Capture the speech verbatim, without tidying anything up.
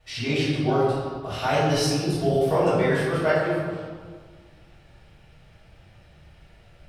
She's worked behind the scenes, both from the Bears' perspective